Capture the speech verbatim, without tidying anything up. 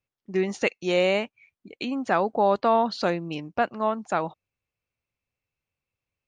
亂食嘢，煙酒過多，睡眠不安就